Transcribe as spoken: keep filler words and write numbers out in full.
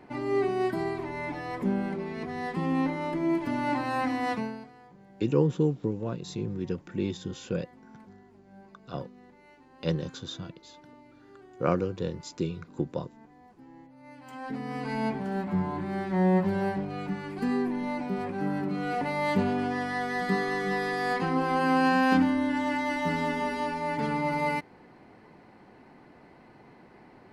It also provides him with a place to sweat out and exercise, rather than staying cooped up.